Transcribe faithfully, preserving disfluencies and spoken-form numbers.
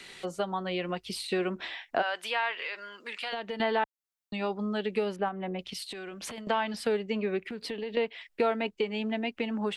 zaman ayırmak istiyorum. Eee, diğer, emm, ülkelerde neler oluyor bunları gözlemlemek istiyorum. Senin de aynı söylediğin gibi kültürleri görmek, deneyimlemek benim hoş